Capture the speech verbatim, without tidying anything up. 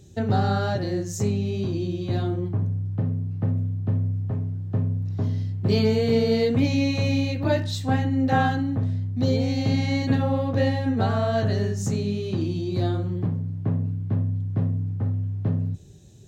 Marziyang Nimi Quachwendan Minobe Marziyang